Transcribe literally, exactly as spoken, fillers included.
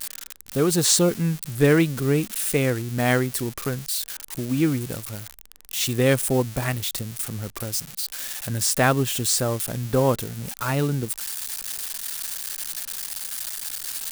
There was a certain very great fairy married to a prince who wearied of her. She therefore banished him from her presence, and established herself and daughter in the island of